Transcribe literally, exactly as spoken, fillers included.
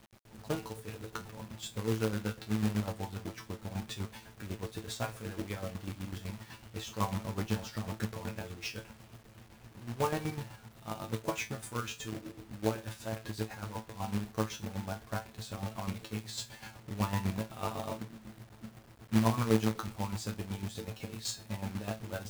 click or feel the components. Those are the three main levels at which we're going to be able to decipher that we are indeed using a strong, original strong component as we should. When uh, the question refers to what effect does it have upon me personally in my practice on, on the case when um, non-original components have been used in a case, and that led